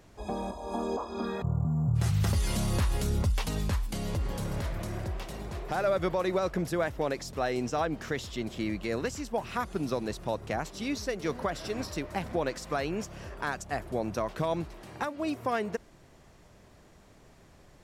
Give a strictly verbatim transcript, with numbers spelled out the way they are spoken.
Hello everybody, welcome to F one Explains. I'm Christian Hugill. This is what happens on this podcast. You send your questions to F one Explains at f one dot com and we find the